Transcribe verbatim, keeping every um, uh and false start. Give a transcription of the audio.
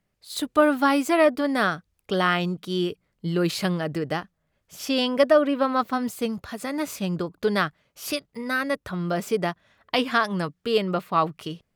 Supervisor ꯑꯗꯨꯅ ꯀ꯭ꯂꯥꯌꯦꯟꯠꯀꯤ ꯂꯣꯏꯁꯪ ꯑꯗꯨꯗ ꯁꯦꯡꯒꯗꯧꯔꯤꯕ ꯃꯐꯝꯁꯤꯡ ꯐꯖꯅ ꯁꯦꯡꯗꯣꯛꯇꯨꯅ ꯁꯤꯠ ꯅꯥꯟꯅ ꯊꯝꯕ ꯑꯁꯤꯗ ꯑꯩꯍꯥꯛꯅ ꯄꯦꯟꯕ ꯐꯥꯎꯈꯤ ꯫